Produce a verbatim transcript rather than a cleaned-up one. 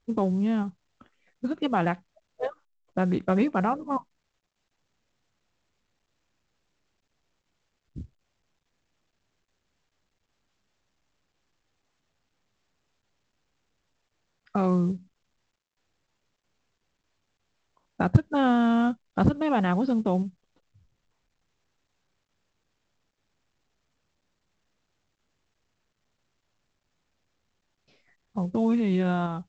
Cuối cùng nha, tôi thích cái bài lạc. Bà biết bà biết bà đó đúng không? Ừ. Bà thích ờ, bà thích mấy bài nào của Sơn Tùng? Còn tôi thì ờ,